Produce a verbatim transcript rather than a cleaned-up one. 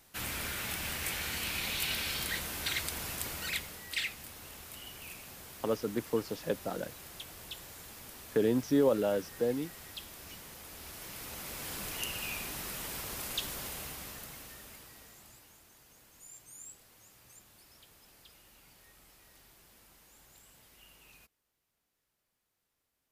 خلاص اديك فرصة، صعبت عليا. فرنسي ولا اسباني؟